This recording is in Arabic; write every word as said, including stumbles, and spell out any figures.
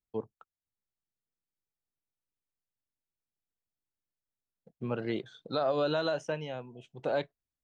دورك. مريخ، لا لا لا، ثانية مش متأكد.